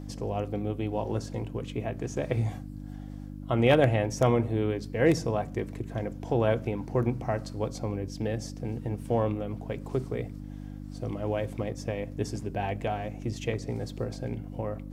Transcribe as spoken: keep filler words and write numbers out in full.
a lot of the movie while listening to what she had to say. On the other hand, someone who is very selective could kind of pull out the important parts of what someone has missed and inform them quite quickly. So my wife might say, this is the bad guy, he's chasing this person, or